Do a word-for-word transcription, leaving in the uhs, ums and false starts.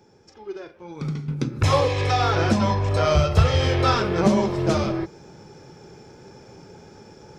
Let's go with that poem. Hoogstad, hoogstad,